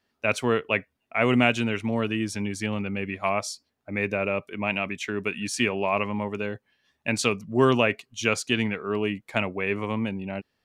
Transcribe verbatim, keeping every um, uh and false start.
that's where, like, I would imagine there's more of these in New Zealand than maybe Haas. I made that up. It might not be true, but you see a lot of them over there. And so we're like just getting the early kind of wave of them in the United States.